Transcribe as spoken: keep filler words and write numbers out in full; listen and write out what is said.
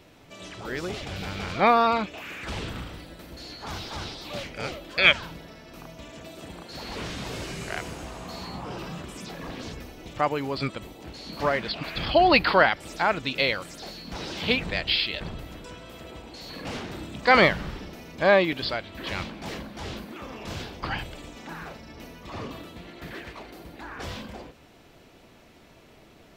Really? Nah. Uh, uh. Crap. Probably wasn't the brightest. Holy crap! Out of the air. I hate that shit. Come here. Eh, you decided to jump. Crap.